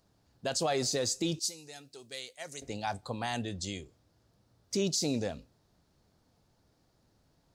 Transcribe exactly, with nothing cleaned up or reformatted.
That's why it says, teaching them to obey everything I've commanded you. Teaching them.